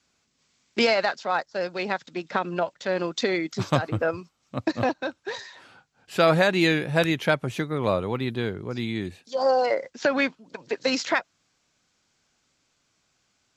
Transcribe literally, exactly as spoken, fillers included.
Yeah, that's right. So we have to become nocturnal too to study them. So how do you how do you trap a sugar glider? What do you do? What do you use? Yeah, so we these trap